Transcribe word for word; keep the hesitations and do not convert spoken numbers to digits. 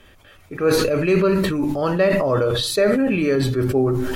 It was available through online order several years before